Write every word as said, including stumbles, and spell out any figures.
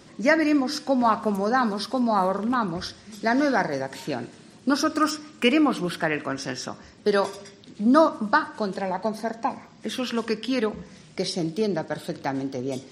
Ya veremos cómo acomodamos, cómo ahormamos la nueva redacción. Nosotros queremos buscar el consenso, pero no va contra la concertada. Eso es lo que quiero que se entienda perfectamente bien.